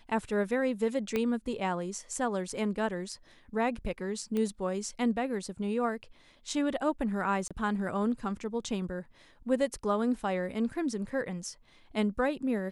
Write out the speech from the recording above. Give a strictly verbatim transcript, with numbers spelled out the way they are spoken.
After a very vivid dream of the alleys, cellars, and gutters, ragpickers, newsboys, and beggars of New York, she would open her eyes upon her own comfortable chamber, with its glowing fire and crimson curtains, and bright mirror